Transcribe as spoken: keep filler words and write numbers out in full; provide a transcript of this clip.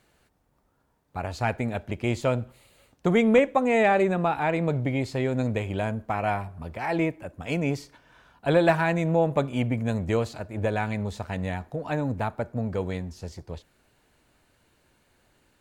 Para sa ating application, tuwing may pangyayari na maaaring magbigay sa iyo ng dahilan para magalit at mainis, alalahanin mo ang pag-ibig ng Diyos at idalangin mo sa Kanya kung anong dapat mong gawin sa sitwasyon.